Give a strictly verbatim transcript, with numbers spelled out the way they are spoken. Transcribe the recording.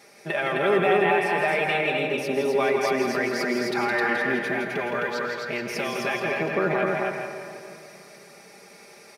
Uh, really bad acid lighting, it needs new lights, new brakes, new tires, new trap doors, and so Zach and Cooper have